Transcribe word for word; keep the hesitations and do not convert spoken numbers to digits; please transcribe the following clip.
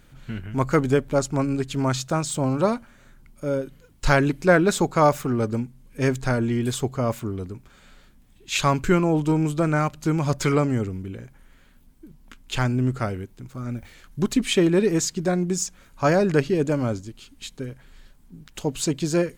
Hı hı. Maccabi deplasmanındaki maçtan sonra e, terliklerle sokağa fırladım. Ev terliğiyle sokağa fırladım. Şampiyon olduğumuzda ne yaptığımı hatırlamıyorum bile. Kendimi kaybettim falan. Yani bu tip şeyleri eskiden biz hayal dahi edemezdik. İşte top sekize